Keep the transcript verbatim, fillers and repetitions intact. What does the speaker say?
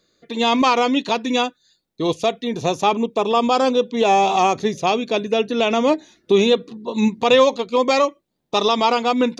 टियां मारां भी खाधियां ते उस ढींडसा साहब नूं तरला मारांगे भी आखिरी साह भी अकाली दल च लैना वा तुसीं परे हो क्यों बैरो तरला मारांगा मिन्नत